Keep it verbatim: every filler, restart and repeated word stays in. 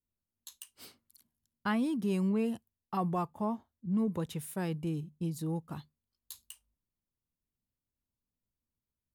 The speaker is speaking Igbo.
Anyị ga-enwe ọgbakọ n'ụbọchị Fraịde izu ụka.